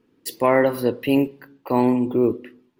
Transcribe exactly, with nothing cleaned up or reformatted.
It is part of the Pink Cone Group.